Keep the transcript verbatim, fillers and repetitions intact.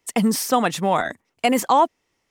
and so much more. And it's all